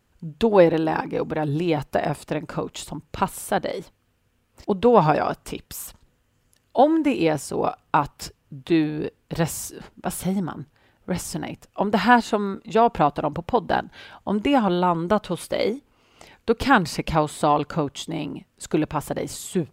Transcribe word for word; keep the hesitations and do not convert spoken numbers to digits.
Då är det läge att börja leta efter en coach som passar dig. Och då har jag ett tips. Om det är så att du, res, vad säger man? Resonate. Om det här som jag pratar om på podden, om det har landat hos dig, då kanske kausal coachning skulle passa dig super